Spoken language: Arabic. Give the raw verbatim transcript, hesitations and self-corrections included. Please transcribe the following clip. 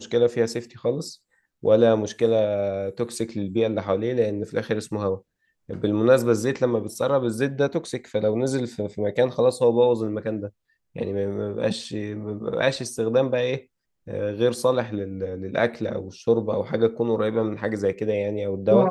مشكله فيها سيفتي خالص، ولا مشكله توكسيك للبيئه اللي حواليه، لان في الاخر اسمه هواء. بالمناسبه الزيت لما بيتسرب، الزيت ده توكسيك، فلو نزل في في مكان خلاص هو بوظ المكان ده. يعني ما ما بقاش ما بقاش استخدام بقى ايه، آه، غير صالح لل- للاكل او الشرب او حاجه تكون قريبه من حاجه زي كده يعني، او الدواء.